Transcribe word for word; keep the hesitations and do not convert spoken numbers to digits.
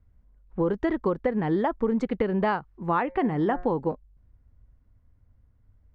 ஒருத்தருக்கு ஒருத்தர் நல்லா புரிஞ்சுக்கிட்டு இருந்தா வாழ்க்கை நல்லா போகும்.